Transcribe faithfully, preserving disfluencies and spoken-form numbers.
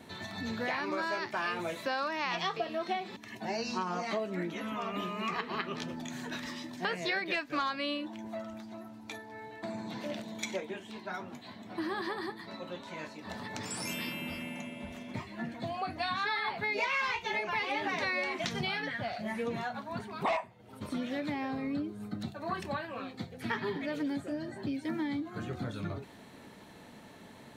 Grandma is so happy. Hey, okay? Hey, uh, yeah, your gift, Mommy. That's your gift, Mommy. Yeah, just sit down. Put the chair, sit down. Oh my God! Yeah, get her present. It's an amethyst. I've always wanted. These are Valerie's. I've always wanted one. These are Vanessa's. These are mine. Where's your present, Mom?